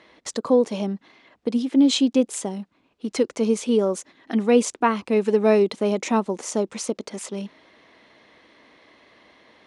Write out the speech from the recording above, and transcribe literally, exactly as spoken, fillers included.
to call to him, but even as she did so, he took to his heels and raced back over the road they had travelled so precipitously.